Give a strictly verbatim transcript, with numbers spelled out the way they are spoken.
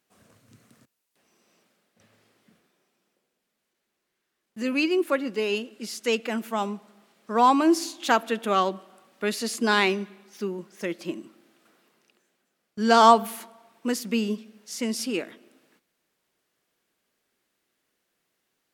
The reading for today is taken from Romans chapter twelve, verses nine through thirteen. Love must be sincere.